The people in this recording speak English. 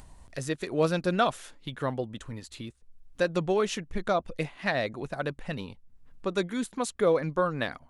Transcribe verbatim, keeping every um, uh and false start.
As if it wasn't enough, he grumbled between his teeth, that the boy should pick up a hag without a penny. But the goose must go and burn now.